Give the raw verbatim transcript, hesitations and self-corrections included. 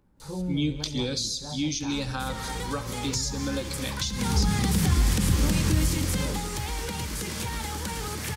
nucleus usually have roughly similar connections.